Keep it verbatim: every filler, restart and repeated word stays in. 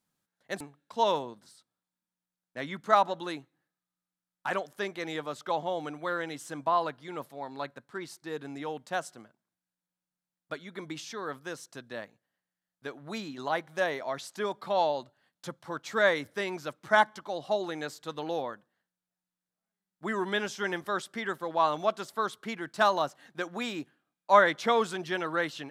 and clothes. Now you probably, I don't think any of us go home and wear any symbolic uniform like the priests did in the Old Testament. But you can be sure of this today, that we, like they, are still called to portray things of practical holiness to the Lord. We were ministering in First Peter for a while, and what does First Peter tell us? That we are a chosen generation,